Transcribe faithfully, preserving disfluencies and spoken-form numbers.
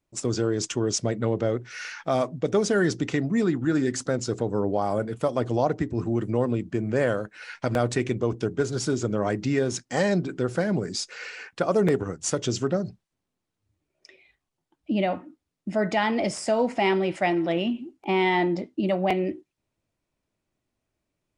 those areas tourists might know about. Uh, but those areas became really, really expensive over a while. And it felt like a lot of people who would have normally been there have now taken both their businesses and their ideas and their families to other neighborhoods, such as Verdun. You know, Verdun is so family friendly. And, you know, when